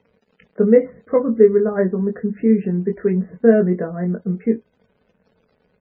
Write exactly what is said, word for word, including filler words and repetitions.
The myth probably relies on the confusion between spermidine and pu